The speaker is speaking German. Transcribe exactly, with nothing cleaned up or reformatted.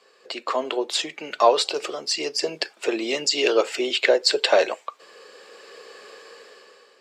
Die Chondrozyten ausdifferenziert sind, verlieren sie ihre Fähigkeit zur Teilung.